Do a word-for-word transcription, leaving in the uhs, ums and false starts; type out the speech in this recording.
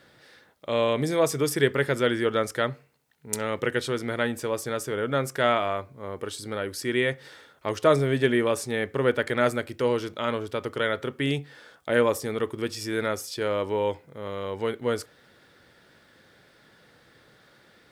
Uh, my sme vlastne do Sýrie prechádzali z Jordánska. Uh, prekračovali sme hranice vlastne na sever Jordánska a uh, prešli sme na juh Sýrie. A už tam sme videli vlastne prvé také náznaky toho, že áno, že táto krajina trpí a je vlastne od roku dvetisíc jedenásť uh, vo uh, voj- vojenskom.